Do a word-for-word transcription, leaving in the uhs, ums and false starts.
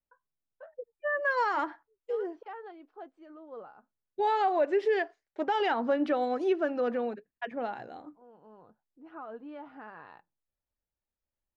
啊，就我是天呐，你破纪录了！哇，我就是不到两分钟，一分多钟我就猜出来了。嗯嗯，你好厉害！